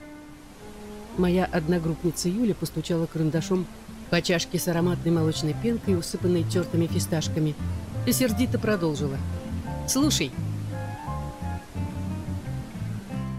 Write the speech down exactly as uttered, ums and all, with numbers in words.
Моя одногруппница Юля постучала карандашом по чашке с ароматной молочной пенкой, усыпанной тертыми фисташками, и сердито продолжила. «Слушай».